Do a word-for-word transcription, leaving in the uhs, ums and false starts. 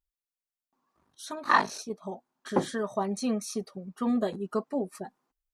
生态系统只是环境系统中的一个部分。